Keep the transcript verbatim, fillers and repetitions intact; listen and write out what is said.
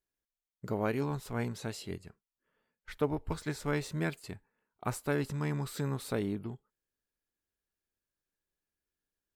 — говорил он своим соседям, — «чтобы после своей смерти оставить моему сыну Саиду